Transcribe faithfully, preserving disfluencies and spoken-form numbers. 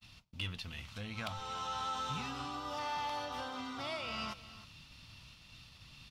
Give it to me. There you go. You